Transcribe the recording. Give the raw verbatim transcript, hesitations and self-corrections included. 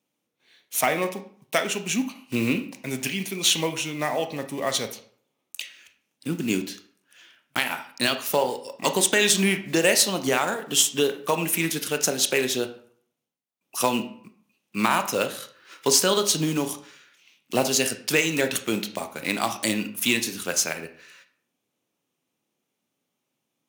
Feyenoord op, thuis op bezoek. Mm-hmm. En de drieëntwintigste mogen ze naar Alkmaar toe A Z. Heel benieuwd. Maar ja, in elk geval, ook al spelen ze nu de rest van het jaar, dus de komende vierentwintig wedstrijden spelen ze gewoon matig. Want stel dat ze nu nog, laten we zeggen, tweeëndertig punten pakken in, acht, in vierentwintig wedstrijden.